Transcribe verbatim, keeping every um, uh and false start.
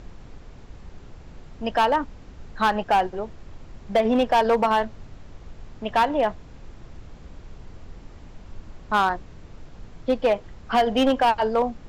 निकाला? हाँ निकाल लो। दही निकालो बाहर। निकाल लिया? हाँ ठीक है। हल्दी निकाल लो।